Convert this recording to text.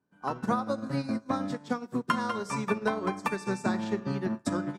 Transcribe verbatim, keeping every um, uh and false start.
I'll probably eat lunch at Chung Fu Palace, even though it's Christmas, I should eat a turkey